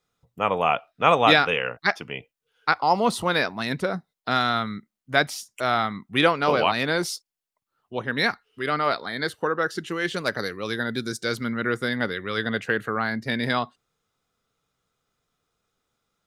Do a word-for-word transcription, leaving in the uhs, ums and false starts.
Not a lot. Not a lot yeah, there I, to me. I almost went Atlanta. Um, that's um, we don't know oh, Atlanta's. Well, hear me out. We don't know Atlanta's quarterback situation. Like, are they really going to do this Desmond Ridder thing? Are they really going to trade for Ryan Tannehill?